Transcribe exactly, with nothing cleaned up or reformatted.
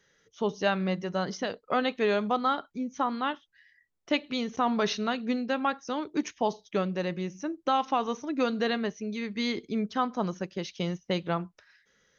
sosyal medyadan. İşte örnek veriyorum, bana insanlar tek bir insan başına günde maksimum üç post gönderebilsin. Daha fazlasını gönderemesin gibi bir imkan tanısa keşke Instagram.